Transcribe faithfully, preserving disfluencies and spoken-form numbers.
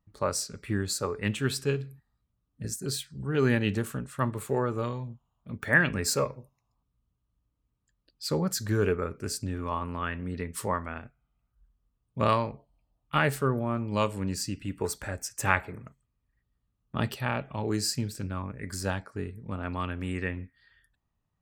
plus appears so interested. Is this really any different from before, though? Apparently so. So what's good about this new online meeting format? Well, I, for one, love when you see people's pets attacking them. My cat always seems to know exactly when I'm on a meeting.